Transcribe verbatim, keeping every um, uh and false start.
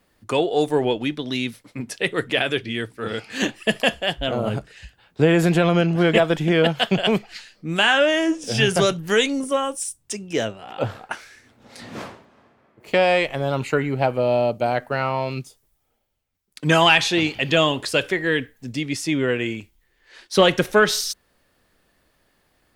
go over what we believe. Today we're gathered here for... I don't uh, know. Ladies and gentlemen, we are gathered here. Marriage is what brings us together. Okay, and then I'm sure you have a background. No, actually, I don't, because I figured the D V C we already... So, like, the first